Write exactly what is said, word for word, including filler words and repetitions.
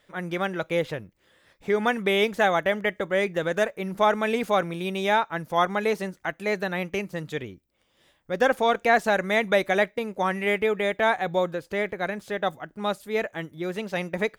Ungiven location. Human beings have attempted to predict the weather informally for millennia and formally since at least the nineteenth century. Weather forecasts are made by collecting quantitative data about the state, current state of atmosphere and using scientific